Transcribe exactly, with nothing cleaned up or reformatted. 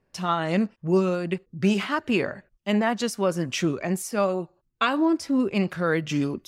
time would be happier. And that just wasn't true. And so I want to encourage you